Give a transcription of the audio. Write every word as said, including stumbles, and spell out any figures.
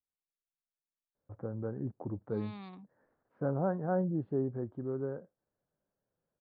Zaten ben ilk gruptayım. Hımm. Sen hangi hangi şeyi peki böyle